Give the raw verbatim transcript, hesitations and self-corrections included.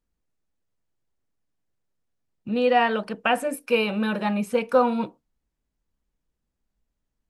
Mira, lo que pasa es que me organicé con